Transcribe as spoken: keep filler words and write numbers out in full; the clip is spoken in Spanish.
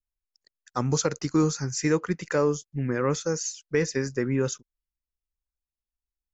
Ambos artículos han sido criticados numerosas veces debido a su